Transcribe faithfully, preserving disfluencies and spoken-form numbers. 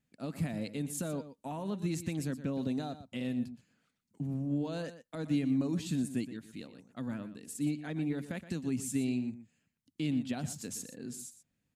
Okay, and so all of these things are building up, and what are the emotions that you're feeling around this? I mean, you're effectively seeing injustices